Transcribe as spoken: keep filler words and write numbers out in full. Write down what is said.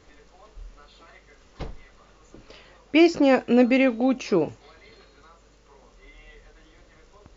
песня на берегу чу